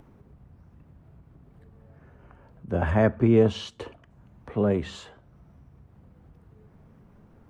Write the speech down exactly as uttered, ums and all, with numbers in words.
The happiest place.